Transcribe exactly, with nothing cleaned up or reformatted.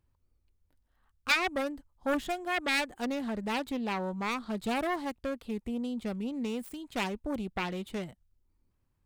આ બંધ હોશંગાબાદ અને હરદા જિલ્લાઓમાં હજારો હેક્ટર ખેતીની જમીનને સિંચાઈ પૂરી પાડે છે.